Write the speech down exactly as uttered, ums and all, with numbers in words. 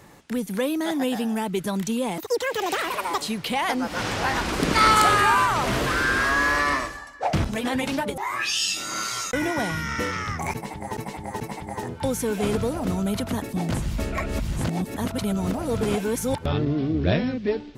With Rayman Raving Rabbids on D S, you can. No! Rayman Raving Rabbids. Own away. Also available on all major platforms. Rabbit.